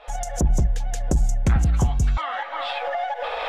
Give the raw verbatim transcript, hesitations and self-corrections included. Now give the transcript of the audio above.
That's called courage.